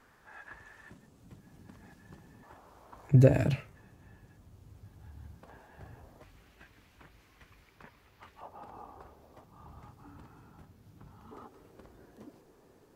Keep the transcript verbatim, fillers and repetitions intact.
Där.